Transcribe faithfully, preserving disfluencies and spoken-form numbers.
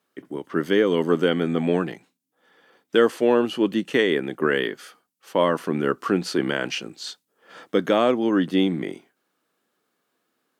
It will prevail over them in the morning. Their forms will decay in the grave, far from their princely mansions. But God will redeem me.